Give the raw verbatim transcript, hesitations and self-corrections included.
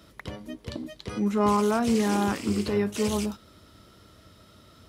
Ou genre là, il y a une bouteille à tout revers.